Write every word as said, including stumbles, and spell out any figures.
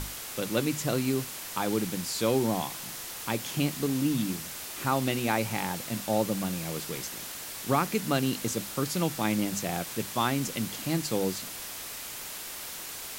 But let me tell you, I would have been so wrong. I can't believe how many I had and all the money I was wasting. Rocket Money is a personal finance app that finds and cancels